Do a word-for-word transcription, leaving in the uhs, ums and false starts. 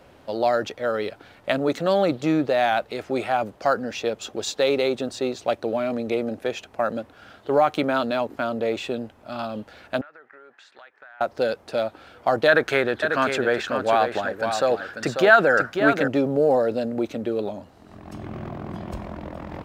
a large area. And we can only do that if we have partnerships with state agencies like the Wyoming Game and Fish Department, the Rocky Mountain Elk Foundation, um, and other groups like that that uh, are dedicated to dedicated conservation, to of, conservation wildlife. of wildlife. And so, and together, so together we can do more than we can do alone.